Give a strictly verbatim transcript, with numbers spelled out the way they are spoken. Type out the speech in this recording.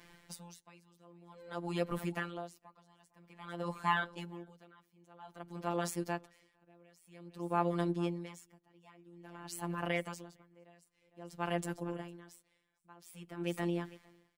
als seus països del món. Avui, aprofitant les poques hores que em queden a Doha, he volgut anar fins a l'altra punta de la ciutat a veure si em trobava un ambient més catarià, lluny de les samarretes, les banderes i els barrets de coloraines. Balsi també tenia